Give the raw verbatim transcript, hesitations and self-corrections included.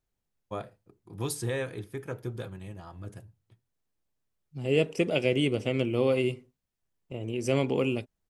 بص، هي الفكرة بتبدأ من هنا عامة. هي بتبقى غريبة، فاهم اللي هو ايه؟ يعني زي ما بقول لك،